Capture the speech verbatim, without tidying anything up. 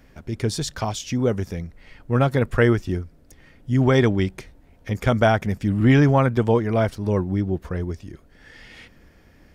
because this costs you everything. We're not going to pray with you. You wait a week and come back, and if you really want to devote your life to the Lord, we will pray with you.